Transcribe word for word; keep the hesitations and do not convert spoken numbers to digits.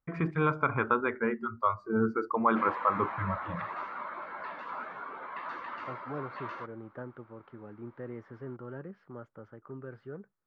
Existen las tarjetas de crédito, entonces es como el respaldo que uno tiene. Ah, bueno, sí, pero ni tanto, porque igual de intereses en dólares más tasa de conversión.